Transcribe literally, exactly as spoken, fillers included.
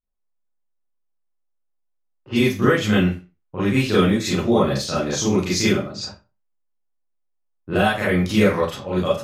Heath Bridgman oli vihdoin yksin huoneessaan ja sulki silmänsä. Lääkärin kierrot olivat